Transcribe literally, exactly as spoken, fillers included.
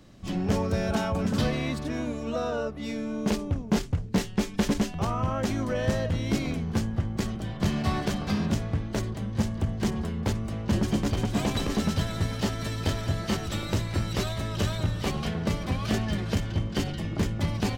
You know that I was raised to love you. Are you ready?